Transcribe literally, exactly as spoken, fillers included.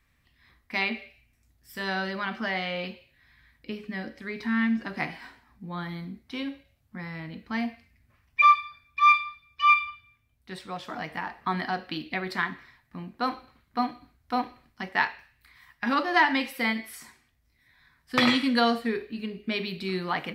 Okay, so they want to play eighth note three times. Okay, one, two, ready, play. Just real short like that on the upbeat every time. Boom, boom, boom, boom, like that. I hope that that makes sense. So then you can go through, you can maybe do like an